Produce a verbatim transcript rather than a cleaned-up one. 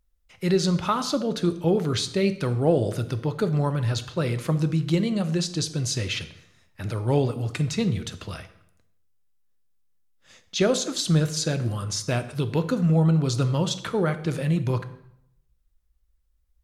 It is impossible to overstate the role that the Book of Mormon has played from the beginning of this dispensation, and the role it will continue to play. Joseph Smith said once that the Book of Mormon was the most correct of any book